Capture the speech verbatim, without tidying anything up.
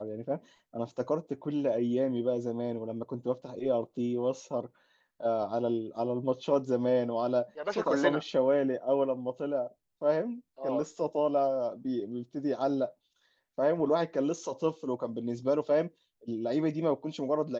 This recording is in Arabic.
يعني فاهم. انا افتكرت كل ايامي بقى زمان، ولما كنت بفتح اي ار تي واسهر آه، على ال- على الماتشات زمان، وعلى يا باشا صوت عصام كلنا. الشوالي اول لما طلع، فاهم، كان اه. لسه طالع بي- بيبتدي يعلق، فاهم. والواحد كان لسه طفل، وكان بالنسبه له، فاهم، اللعيبه دي ما بتكونش مجرد